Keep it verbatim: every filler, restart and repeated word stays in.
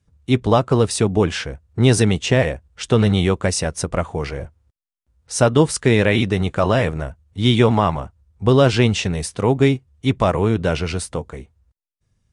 И плакала все больше, не замечая, что на нее косятся прохожие. Садовская Ираида Николаевна, ее мама, была женщиной строгой и порою даже жестокой.